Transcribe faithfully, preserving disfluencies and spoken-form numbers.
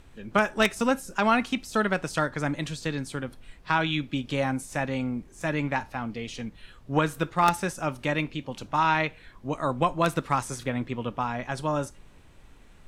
But like, so let's, I want to keep sort of at the start because I'm interested in sort of how you began setting, setting that foundation. Was the process of getting people to buy, or what was the process of getting people to buy, as well as